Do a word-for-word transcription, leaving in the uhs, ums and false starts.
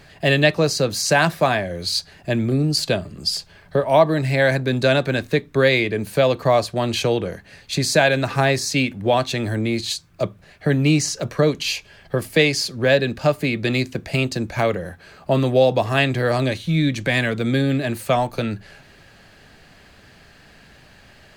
and a necklace of sapphires and moonstones. Her auburn hair had been done up in a thick braid and fell across one shoulder. She sat in the high seat watching her niece, uh, her niece approach, her face red and puffy beneath the paint and powder. On the wall behind her hung a huge banner, the moon and falcon